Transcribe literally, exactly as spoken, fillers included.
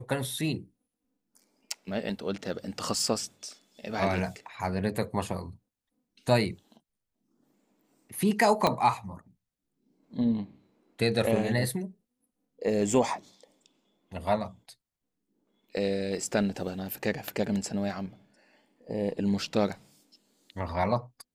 سكان الصين. ما انت قلت هبقى. انت خصصت، عيب اه لا عليك. حضرتك ما شاء الله. طيب، في كوكب احمر، امم تقدر تقول لنا آه اسمه؟ آه زحل. غلط. آه استنى، طب انا فاكرها فاكرها من ثانوية عامة. آه المشتري. غلط.